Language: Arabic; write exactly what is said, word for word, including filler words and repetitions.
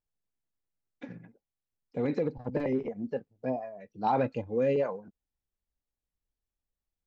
طب انت بتحبها ايه؟ يعني انت بتحبها تلعبها كهوايه او